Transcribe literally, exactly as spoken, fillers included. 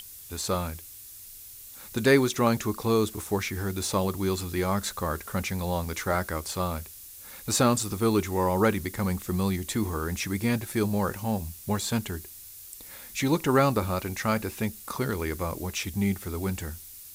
Decide. The day was drawing to a close before she heard the solid wheels of the ox cart crunching along the track outside. The sounds of the village were already becoming familiar to her, and she began to feel more at home, more centered. She looked around the hut and tried to think clearly about what she'd need for the winter.